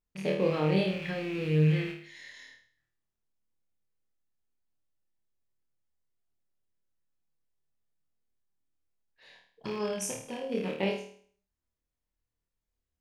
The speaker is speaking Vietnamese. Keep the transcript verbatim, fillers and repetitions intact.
Sẽ phù hợp với em hơn nhiều ha. Ờ, sắp tới thì thật ra